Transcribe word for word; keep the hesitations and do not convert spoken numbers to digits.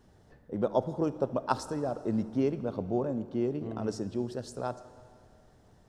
Ik ben opgegroeid tot mijn achtste jaar in Nikeri. Ik ben geboren in Nikeri, mm. aan de Sint-Josefstraat.